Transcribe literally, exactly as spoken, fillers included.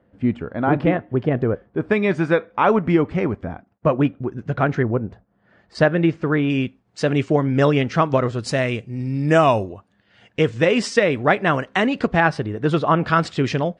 future. And I can't. We can't do it. The thing is, is that I would be okay with that. But we, the country wouldn't. seventy-three, seventy-four million Trump voters would say no. If they say right now in any capacity that this was unconstitutional,